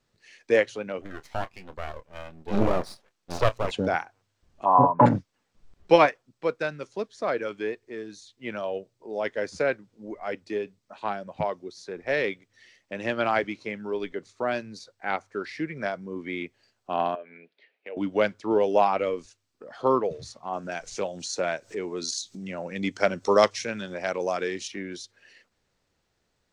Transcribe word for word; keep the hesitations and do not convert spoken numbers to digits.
they actually know who you're talking about and uh, well, stuff like right. that. Um, but but then the flip side of it is, you know, like I said, I did High on the Hog with Sid Haig, and him and I became really good friends after shooting that movie. Um, you know, we went through a lot of hurdles on that film set. It was, you know, independent production, and it had a lot of issues